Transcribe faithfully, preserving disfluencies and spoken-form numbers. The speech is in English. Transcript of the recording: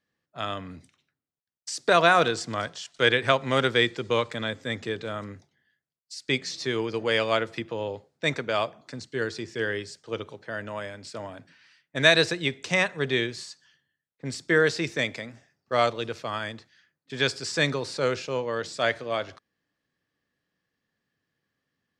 um, spell out as much, but it helped motivate the book, and I think it um, speaks to the way a lot of people think about conspiracy theories, political paranoia, and so on. And that is that you can't reduce conspiracy thinking, broadly defined, to just a single social or psychological